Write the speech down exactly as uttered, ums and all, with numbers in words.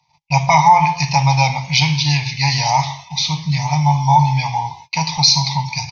La parole est à Madame Geneviève Gaillard, pour soutenir l'amendement numéro quatre cent trente-quatre.